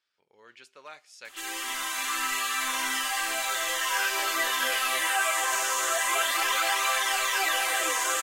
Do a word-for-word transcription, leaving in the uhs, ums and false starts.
or just the last section.